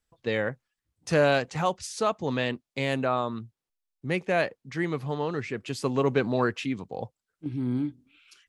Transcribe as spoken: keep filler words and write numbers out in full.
there to to help supplement and um make that dream of home ownership just a little bit more achievable. Mm-hmm.